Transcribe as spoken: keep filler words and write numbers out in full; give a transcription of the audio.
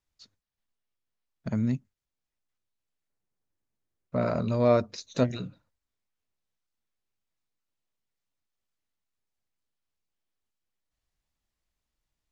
فاهمني؟ فاللي هو تشتغل.